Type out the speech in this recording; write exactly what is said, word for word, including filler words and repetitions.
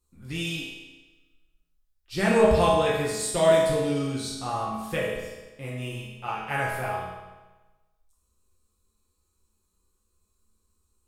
the general public is starting to lose um, faith in the uh, N F L.